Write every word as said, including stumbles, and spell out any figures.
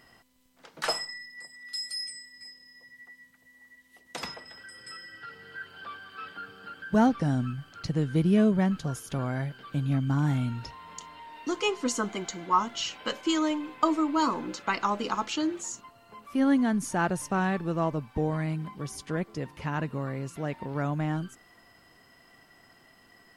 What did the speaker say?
Welcome to the video rental store in your mind. Looking for something to watch, but feeling overwhelmed by all the options? Feeling unsatisfied with all the boring, restrictive categories like romance,